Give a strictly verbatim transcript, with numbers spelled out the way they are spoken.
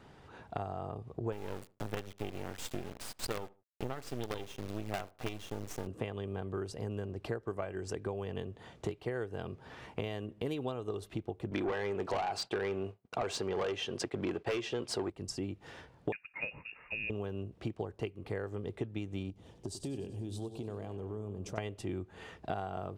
uh, way of, of educating our students. So in our simulations, we have patients and family members and then the care providers that go in and take care of them. And any one of those people could be wearing the glass during our simulations. It could be the patient, so we can see what when people are taking care of them. It could be the, the student who's looking around the room and trying to uh,